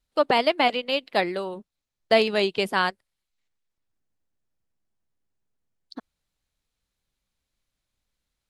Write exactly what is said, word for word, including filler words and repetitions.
तो पहले मैरिनेट कर लो दही वही के साथ।